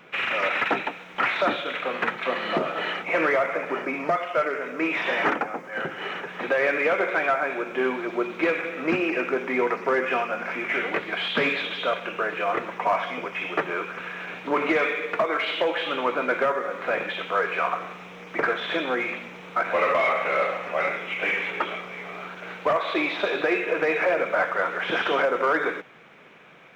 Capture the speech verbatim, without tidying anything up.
uh, assessment from, from uh, Henry, I think, would be much better than me standing out there today. And the other thing I think would do, it would give me a good deal to bridge on in the future. It would give States some stuff to bridge on, McCloskey, which he would do. It would give other spokesmen within the government things to bridge on. Because Henry, I think... What about, uh, why does the States say something? Well, see, they, they've had a backgrounder. Cisco had a very good